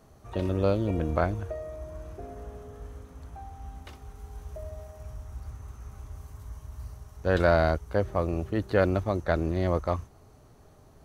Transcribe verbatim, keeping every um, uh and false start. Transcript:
cho nó lớn rồi mình bán. Đây là cái phần phía trên nó phân cành nha bà con.